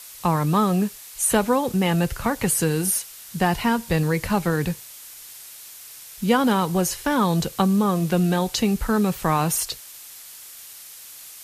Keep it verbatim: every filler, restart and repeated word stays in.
are among several mammoth carcasses that have been recovered. Yana was found among the melting permafrost.